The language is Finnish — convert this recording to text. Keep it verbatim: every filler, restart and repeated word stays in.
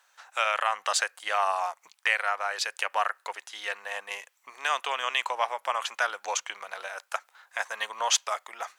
Rantaset ja Teräväiset ja Barkovit jne, niin ne on tuonut jo niin kova panoksen tälle vuosikymmenelle, että, että ne niin kuin nostaa kyllä